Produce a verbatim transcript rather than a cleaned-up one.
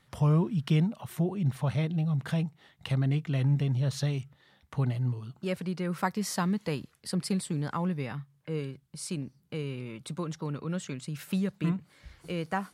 prøve igen at få en forhandling omkring, kan man ikke lande den her sag på en anden måde. Ja, fordi det er jo faktisk samme dag, som tilsynet afleverer øh, sin øh, tilbundsgående undersøgelse i fire bind. Mm. Øh, der